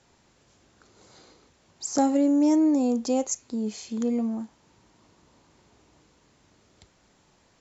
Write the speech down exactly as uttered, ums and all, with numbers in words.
современные детские фильмы